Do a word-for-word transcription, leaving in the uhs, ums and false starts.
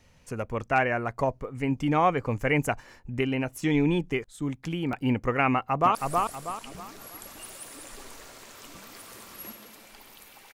da portare alla COP ventinove, conferenza delle Nazioni Unite sul clima in programma A B A.